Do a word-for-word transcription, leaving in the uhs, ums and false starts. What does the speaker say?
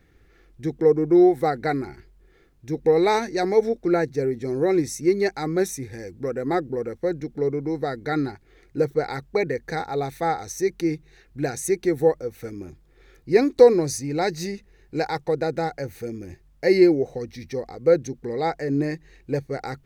Dukplɔɖoɖo va Ghana. Dukplɔla Yamevukula Jerry John Rawlings ye nye ame si he gblɔɖemagblɔɖe ƒe dukplɔɖoɖo va Ghana le ƒe akpe ɖeka alafa asieke blaasieke vɔ eve me. Ye ŋutɔ nɔ zi la dzi le akɔdada eve me eye wòxɔ dzudzɔ abe dukplɔla ene le ƒe